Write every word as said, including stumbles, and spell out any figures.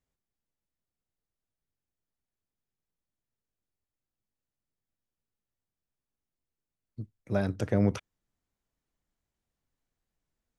لا انت كده